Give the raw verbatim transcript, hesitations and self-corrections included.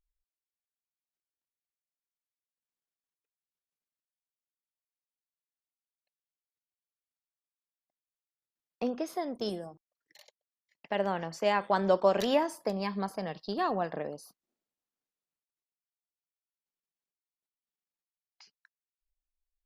¿En qué sentido? Perdón, o sea, cuando corrías tenías más energía o al revés.